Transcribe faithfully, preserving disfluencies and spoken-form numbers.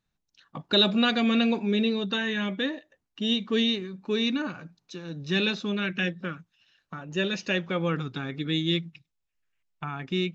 अब कल्पना का मन मीनिंग होता है यहाँ पे कि कोई कोई ना जेलस होना टाइप का। हाँ, जेलस टाइप का वर्ड होता है कि भाई ये। हाँ, कि